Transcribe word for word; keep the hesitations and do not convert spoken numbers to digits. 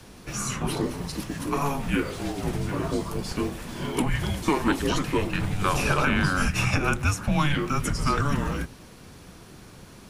Um, yeah. Yeah, at this point, that's exactly right.